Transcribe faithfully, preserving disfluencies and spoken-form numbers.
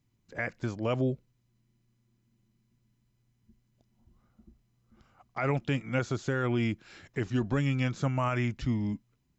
at this level, I don't think necessarily if you're bringing in somebody to